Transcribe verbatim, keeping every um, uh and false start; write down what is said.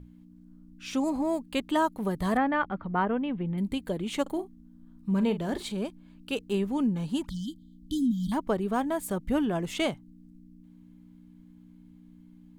શું હું કેટલાક વધારાના અખબારોની વિનંતી કરી શકું? મને ડર છે કે એવું નહીં થાય તો મારા પરિવારના સભ્યો લડશે.